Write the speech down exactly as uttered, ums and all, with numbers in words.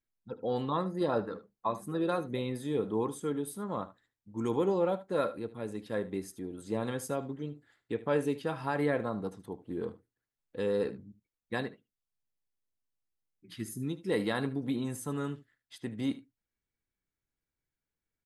Ondan ziyade aslında biraz benziyor. Doğru söylüyorsun ama global olarak da yapay zekayı besliyoruz. Yani mesela bugün yapay zeka her yerden data topluyor. Ee, yani kesinlikle, yani bu bir insanın işte bir